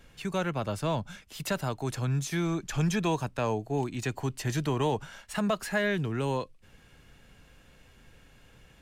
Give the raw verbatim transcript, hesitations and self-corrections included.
휴가를 받아서 기차 타고 전주, 전주도 갔다 오고 이제 곧 제주도로 삼 박 사 일 놀러